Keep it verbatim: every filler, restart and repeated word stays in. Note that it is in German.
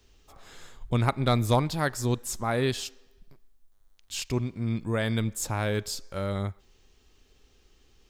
Und hatten dann Sonntag so zwei St- Stunden random Zeit, äh,